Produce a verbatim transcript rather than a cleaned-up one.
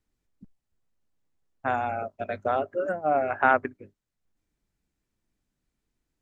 हाँ मैंने कहा था। हाँ बिल्कुल।